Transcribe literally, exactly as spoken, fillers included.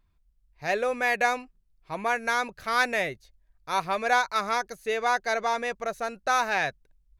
Hello madam, हमर नाम खान अछि आ हमरा अहाँक सेवा करबामे प्रसन्नता हैत।